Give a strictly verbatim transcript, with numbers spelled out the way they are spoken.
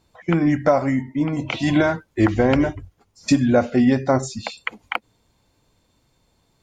Qu'une lui parût inutile et vaine, s'il la payait ainsi.